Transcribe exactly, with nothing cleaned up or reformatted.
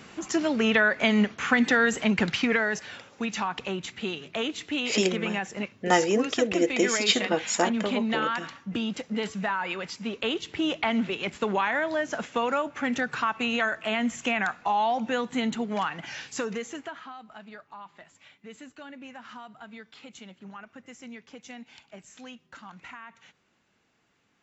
To the leader in printers and computers, we talk H P. H P is giving us an exclusive configuration, and you cannot beat this value. It's the H P Envy. It's the wireless photo printer, copier, and scanner, all built into one. So this is the hub of your office. This is going to be the hub of your kitchen. If you want to put this in your kitchen, it's sleek, compact.